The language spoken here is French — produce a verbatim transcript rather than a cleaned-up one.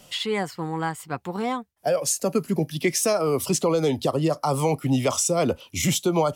à ce moment-là, c'est pas pour rien. Alors, c'est un peu plus compliqué que ça. Euh, Frisk Orleans a une carrière avant qu'Universal, justement